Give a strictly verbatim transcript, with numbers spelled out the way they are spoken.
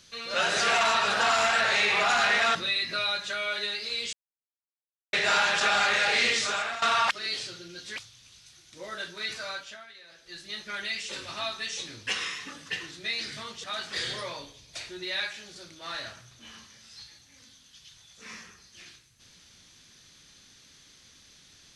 Lord Advaita Acharya is the incarnation of Mahavishnu, whose main function is cosmic world through the actions of Maya.